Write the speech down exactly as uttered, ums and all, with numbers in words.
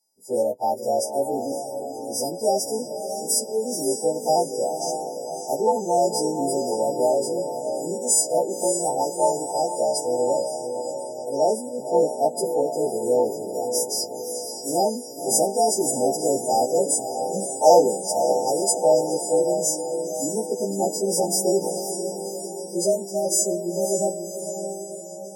Share a podcast every week. Zencastr is security vehicle podcast. Everyone logs in using the web browser, and you just start recording a high-quality podcast right away. It allows you to record up to four K video with your guests. And with Zencastr's multi-layered backups, you always have the highest quality recordings, even if the connection is unstable. With Zencastr, you never have